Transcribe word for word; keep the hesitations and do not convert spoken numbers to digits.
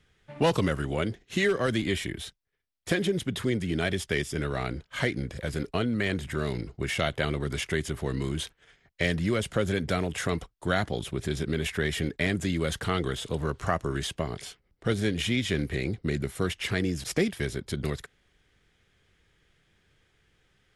Welcome, everyone. Here are the issues. Tensions between the United States and Iran heightened as an unmanned drone was shot down over the Straits of Hormuz, and U S President Donald Trump grapples with his administration and the U S Congress over a proper response. President Xi Jinping made the first Chinese state visit to North Korea.